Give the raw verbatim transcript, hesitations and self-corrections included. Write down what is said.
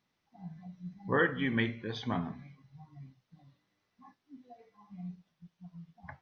Where'd you meet this man?